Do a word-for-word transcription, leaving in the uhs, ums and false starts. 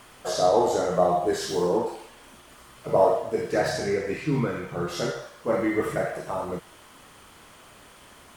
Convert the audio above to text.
ourselves and about this world, about the destiny of the human person when we reflect upon the